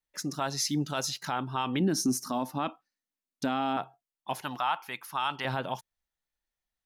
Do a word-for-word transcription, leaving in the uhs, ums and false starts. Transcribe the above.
sechsunddreißig, siebenunddreißig Kilometer pro Stunde mindestens drauf habe, da auf einem Radweg fahren, der halt auch